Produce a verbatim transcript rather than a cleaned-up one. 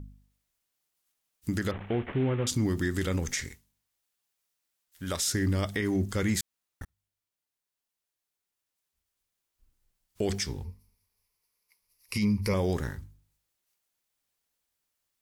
De las ocho a las nueve de la noche. La cena eucarística. ocho. Quinta hora.